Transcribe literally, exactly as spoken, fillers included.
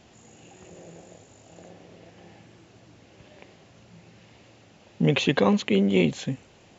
мексиканские индейцы